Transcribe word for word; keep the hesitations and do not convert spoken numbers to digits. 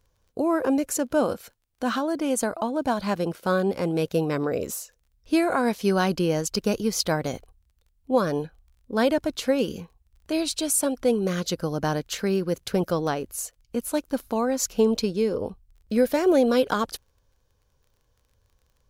Or a mix of both. The holidays are all about having fun and making memories. Here are a few ideas to get you started. one. Light up a tree. There's just something magical about a tree with twinkle lights. It's like the forest came to you. Your family might opt